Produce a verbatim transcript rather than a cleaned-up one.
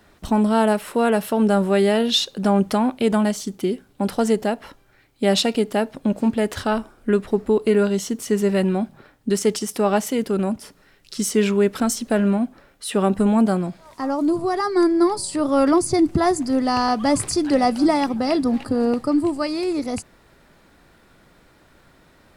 prendra à la fois la forme d'un voyage dans le temps et dans la cité, en trois étapes, et à chaque étape, on complétera le propos et le récit de ces événements, de cette histoire assez étonnante, qui s'est jouée principalement sur un peu moins d'un an. Alors nous voilà maintenant sur euh, l'ancienne place de la Bastide de la Villa Herbel, donc euh, comme vous voyez, il reste